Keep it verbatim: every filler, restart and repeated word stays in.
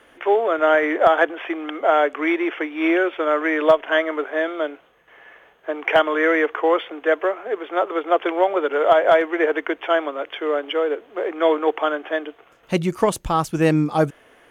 And I, I hadn't seen uh, Greedy for years, and I really loved hanging with him and and Camilleri, of course, and Deborah. It was not there was nothing wrong with it. I, I really had a good time on that tour. I enjoyed it. No, no pun intended. Had you crossed paths with them over?